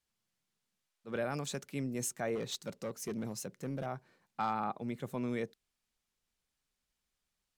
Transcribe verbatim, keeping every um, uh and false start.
Dobré ráno všetkým, dneska je štvrtok siedmeho septembra a u mikrofónu je